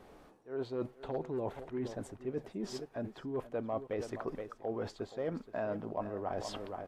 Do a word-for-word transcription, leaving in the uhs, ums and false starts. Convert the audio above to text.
There is a total of three sensitivities, and two of them are basically always the same, and one varies.